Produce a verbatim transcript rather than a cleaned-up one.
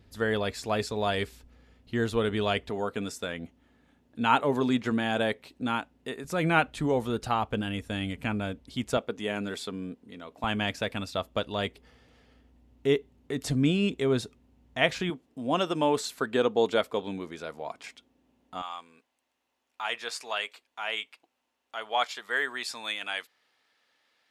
It's very like slice of life. Here's what it'd be like to work in this thing. Not overly dramatic. Not it's like not too over the top in anything. It kind of heats up at the end. There's some, you know, climax, that kind of stuff. But like it, it to me, it was actually one of the most forgettable Jeff Goldblum movies I've watched. Um, I just like I I watched it very recently, and I've